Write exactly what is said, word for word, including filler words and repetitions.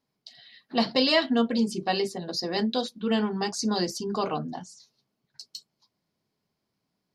Las peleas no principales en los eventos duran un máximo de cinco rondas.